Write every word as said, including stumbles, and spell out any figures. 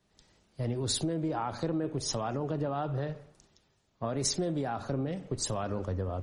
यानी उसमें भी आखिर में कुछ सवालों का जवाब है और इसमें भी आखिर में कुछ सवालों का जवाब